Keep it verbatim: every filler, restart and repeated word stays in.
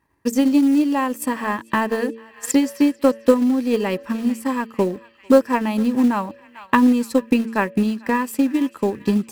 दार्जिलिंनि लाल साहा आरो श्री श्री तत्व मुलि लाइफांनि साहाखौ बोखारनायनि उनाव आंनि शपिं कार्टनि गासै बिलखौ दिन्थि।